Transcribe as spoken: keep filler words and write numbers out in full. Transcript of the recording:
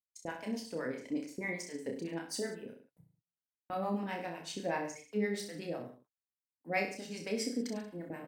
stuck in the stories and experiences that do not serve you. Oh my gosh, you guys, here's the deal. Right? So she's basically talking about